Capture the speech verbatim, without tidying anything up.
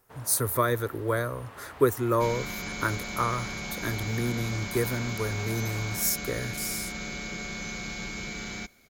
Survive it well, with love and art and meaning given where meaning's scarce.